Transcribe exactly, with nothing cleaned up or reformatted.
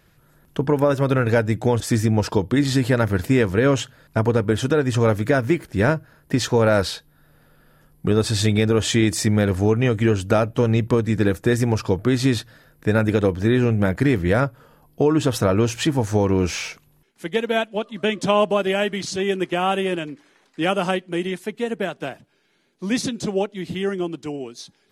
Το προβάδισμα των εργατικών στις δημοσκοπήσεις έχει αναφερθεί ευρέως από τα περισσότερα ειδησιογραφικά δίκτυα της χώρας. Μιλώντας σε συγκέντρωση στη Μελβούρνη, ο κ. Ντάτον είπε ότι οι τελευταίες δημοσκοπήσεις δεν αντικατοπτρίζουν με ακρίβεια όλους τους Αυστραλούς ψηφοφόρους. Forget about what you're being told by the A B C and the Guardian and the other hate media. Forget about that. Listen to what you're hearing on the doors.